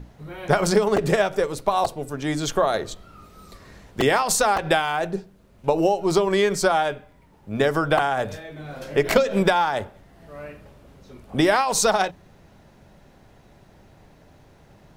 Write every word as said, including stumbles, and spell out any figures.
Amen. That was the only death that was possible for Jesus Christ. The outside died, but what was on the inside never died. Amen. It couldn't die. Right. The outside